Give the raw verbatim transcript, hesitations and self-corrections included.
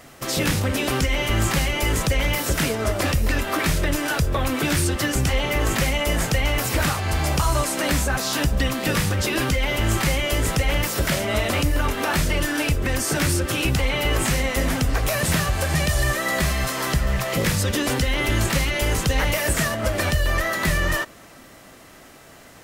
When you dance, dance, dance, feel good, good creeping up on you. So just dance, dance, dance, come on. All those things I shouldn't do, but you dance, dance, dance, and ain't nobody leaving soon. So keep dancing. I can't stop the feeling. So just dance, dance, dance. I can't stop the feeling.